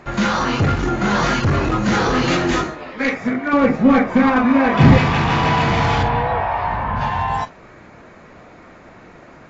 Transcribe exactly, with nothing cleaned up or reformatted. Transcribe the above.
Make some noise one time, let's